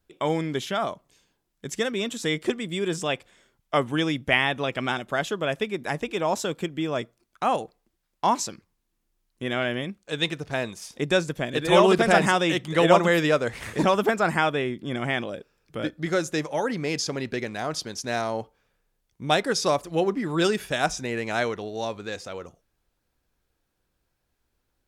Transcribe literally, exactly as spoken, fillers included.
own the show. It's going to be interesting. It could be viewed as like a really bad like amount of pressure, but I think it I think it also could be like, oh, awesome. You know what I mean? I think it depends. It does depend. It, it totally depends, depends on how they. It can go one way or the other. It all depends on how they, you know, handle it. But Be- because they've already made so many big announcements now. Microsoft. What would be really fascinating? I would love this. I would.